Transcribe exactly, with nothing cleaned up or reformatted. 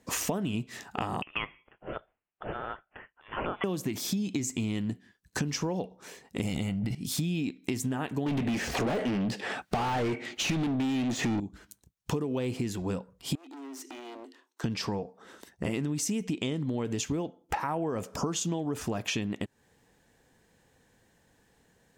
funny. Um, knows that he is in control, and he is not going to be threatened by human beings who put away his will. He is in control. And we see at the end more this real power of personal reflection and